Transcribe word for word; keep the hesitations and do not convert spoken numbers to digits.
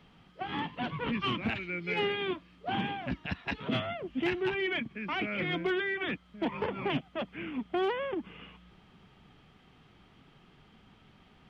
He slid in there. Can't believe it! I can't believe it!